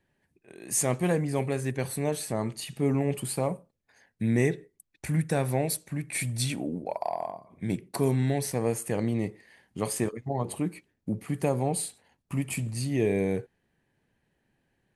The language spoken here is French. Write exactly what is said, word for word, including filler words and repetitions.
Euh, C'est un peu la mise en place des personnages, c'est un petit peu long tout ça, mais plus t'avances, plus tu te dis, waouh, mais comment ça va se terminer? Genre, c'est vraiment un truc où plus t'avances, plus tu te dis, euh,